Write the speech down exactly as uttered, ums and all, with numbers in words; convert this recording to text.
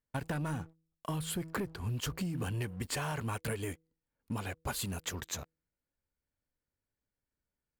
वार्तामा अस्वीकृत हुन्छु कि भन्ने विचार मात्रैले मलाई पसिना छुट्छ।